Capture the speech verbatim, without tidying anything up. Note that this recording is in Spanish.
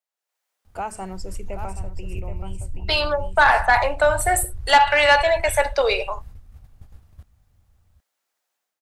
casa, no sé si te casa, pasa a ti lo mismo. Sí, me pasa. Entonces, la prioridad tiene que ser tu hijo.